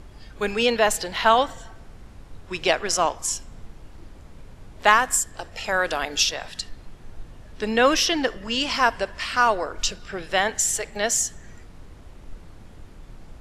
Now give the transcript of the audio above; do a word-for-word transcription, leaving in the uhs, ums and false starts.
When we invest in health, we get results. That's a paradigm shift. The notion that we have the power to prevent sickness